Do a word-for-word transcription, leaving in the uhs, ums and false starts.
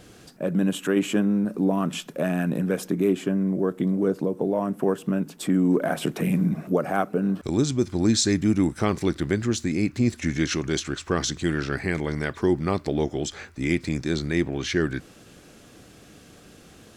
administration launched an investigation working with local law enforcement to ascertain what happened. Elizabeth police say due to a conflict of interest, the eighteenth Judicial District's prosecutors are handling that probe, not the locals. The eighteenth isn't able to share it.